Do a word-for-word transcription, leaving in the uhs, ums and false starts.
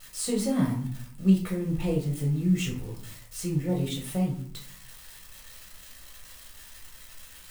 Suzanne, weaker and paler than usual, seemed ready to faint.